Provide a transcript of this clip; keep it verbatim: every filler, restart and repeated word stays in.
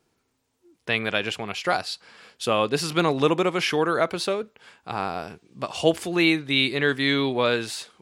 thing that I just want to stress. So this has been a little bit of a shorter episode, uh, but hopefully the interview was